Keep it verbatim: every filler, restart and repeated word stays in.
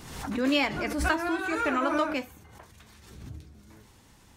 Junior, eso está sucio, que no lo toques.